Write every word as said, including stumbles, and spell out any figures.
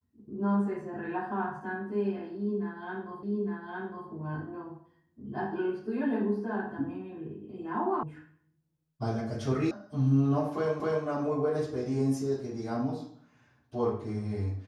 No sé, se relaja bastante ahí nadando, y nadando, jugando. ¿A los tuyos les gusta también el, el agua? A la cachorrita no fue, fue una muy buena experiencia, que digamos, porque